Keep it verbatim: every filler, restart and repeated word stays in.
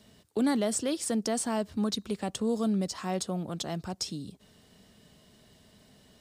Unerlässlich sind deshalb Multiplikatoren mit Haltung und Empathie.